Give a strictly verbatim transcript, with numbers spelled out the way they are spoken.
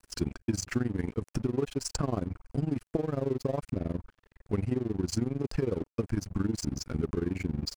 is dreaming of the delicious time, only four hours off now, when he will resume the tale of his bruises and abrasions.